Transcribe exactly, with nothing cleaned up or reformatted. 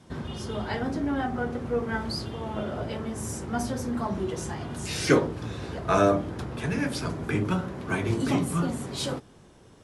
So I want to know about the programs for uh, M S Masters in Computer Science. Sure. Yeah. Um, can I have some paper? Writing yes, paper? Yes, yes, sure.